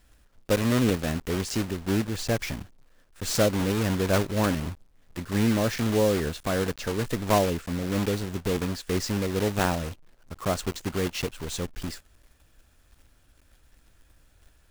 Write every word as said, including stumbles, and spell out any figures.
But in any event, they received a rude reception, for suddenly and without warning, the Green Martian warriors fired a terrific volley from the windows of the buildings facing the little valley across which the great ships were so peaceful.